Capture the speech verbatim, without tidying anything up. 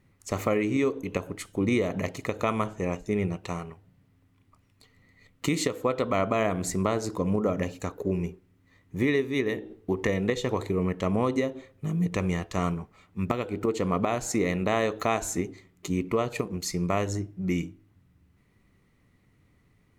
Safari hiyo itakuchukulia dakika kama thelathini na tano. Kisha fuata barabara ya Msimbazi kwa muda wa dakika kumi. Vile vile utaendesha kwa kilomita moja na mita mia tano mpaka kituo cha mabasi yaendayo kasi kiitwacho Msimbazi B.